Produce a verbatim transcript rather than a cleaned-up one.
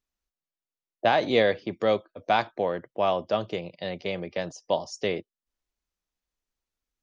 That year he broke a backboard while dunking in a game against Ball State.